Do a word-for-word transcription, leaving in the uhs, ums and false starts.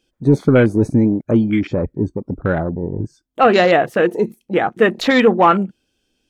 Just for those listening, a U shape is what the parabole is. Oh yeah, yeah. So it's, it's yeah, the two to one